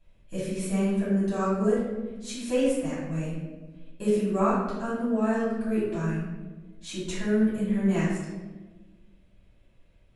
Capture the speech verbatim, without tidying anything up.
If he sang from the dogwood, she faced that way. If he rocked on the wild grapevine, she turned in her nest.